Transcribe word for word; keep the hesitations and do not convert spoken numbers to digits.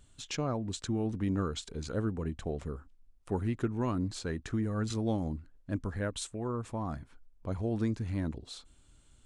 His child was too old to be nursed, as everybody told her, for he could run, say, two yards alone, and perhaps four or five, by holding to handles.